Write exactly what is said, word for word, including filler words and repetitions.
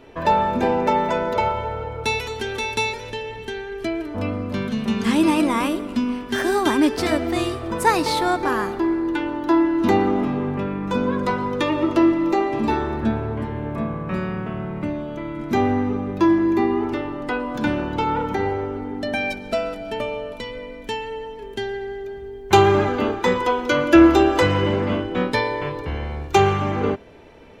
来来来，喝完了这杯再说吧。